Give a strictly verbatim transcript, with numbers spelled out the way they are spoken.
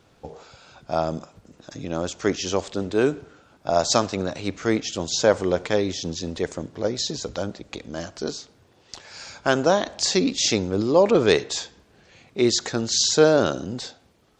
um, you know, as preachers often do. Uh, something that he preached on several occasions in different places. I don't think it matters. And that teaching, a lot of it, is concerned